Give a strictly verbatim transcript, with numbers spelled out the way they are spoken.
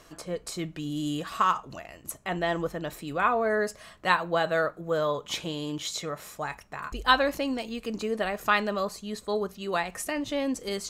to, to be hot winds. And then within a few hours, that weather will change to reflect that. The other thing that you can do that I find the most useful with U I extensions is